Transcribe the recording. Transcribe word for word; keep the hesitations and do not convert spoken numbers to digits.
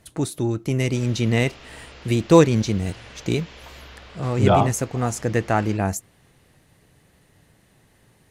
spus tu, tinerii ingineri, viitori ingineri, știi? E da. bine să cunoască detaliile astea.